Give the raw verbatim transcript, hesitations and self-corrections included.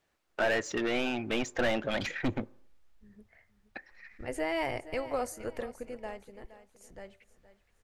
Parece bem, bem estranho também. Mas é, eu gosto da tranquilidade, né? Cidade.